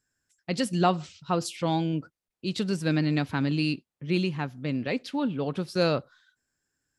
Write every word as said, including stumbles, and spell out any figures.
I just love how strong each of those women in your family really have been, right? Through a lot of the